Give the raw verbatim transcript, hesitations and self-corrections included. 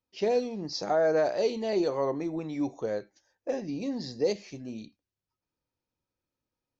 Akal ur nesɛi ara ayen ara yeɣrem i win yuker, ad yenz d akli.